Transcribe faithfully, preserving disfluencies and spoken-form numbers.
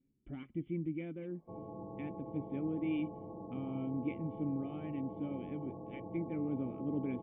practicing together at the facility, um, getting some run, and so it was, I think there was a, a little bit of